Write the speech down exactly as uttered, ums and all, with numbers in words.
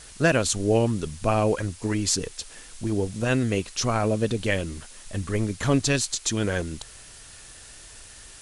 Let us warm the bow and grease it. We will then make trial of it again, and bring the contest to an end.